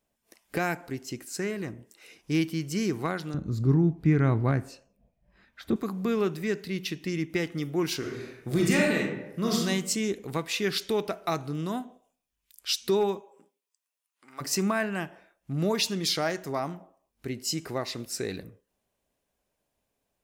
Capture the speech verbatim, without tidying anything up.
Как прийти к целям? И эти идеи важно сгруппировать. Чтобы их было две, три, четыре, пять, не больше. В идеале нужно найти вообще что-то одно, что максимально мощно мешает вам прийти к вашим целям.